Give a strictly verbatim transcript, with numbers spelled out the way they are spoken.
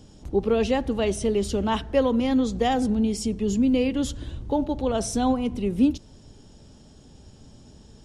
O projeto vai selecionar pelo menos dez municípios mineiros com população entre vinte